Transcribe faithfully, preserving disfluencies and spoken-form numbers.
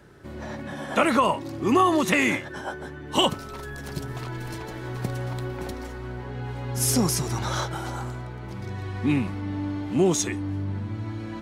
誰か馬を持て。はっ。そうそうだな。うん、申せ。